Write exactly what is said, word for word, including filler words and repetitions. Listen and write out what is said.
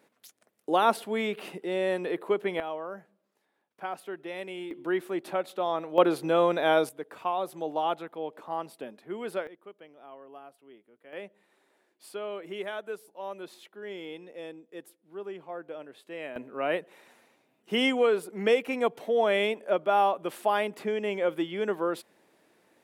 Last week in Equipping Hour, Pastor Danny briefly touched on what is known as the cosmological constant. Who was at Equipping Hour last week, okay? So he had this on the screen, and it's really hard to understand, right? He was making a point about the fine-tuning of the universe.